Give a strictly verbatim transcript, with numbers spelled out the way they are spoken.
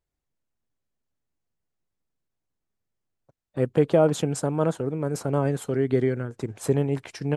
E, peki abi şimdi sen bana sordun. Ben de sana aynı soruyu geri yönelteyim. Senin ilk üçünden